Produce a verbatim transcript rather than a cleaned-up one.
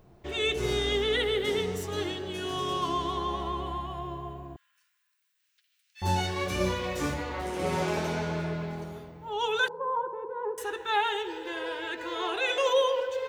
Belle, care lungi,